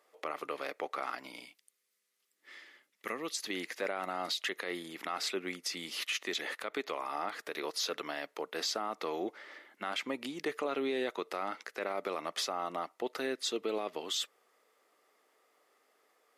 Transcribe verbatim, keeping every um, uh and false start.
opravdové pokání. Proroctví, která nás čekají v následujících čtyřech kapitolách, tedy od sedmé po desátou, náš Megí deklaruje jako ta, která byla napsána poté, co byla v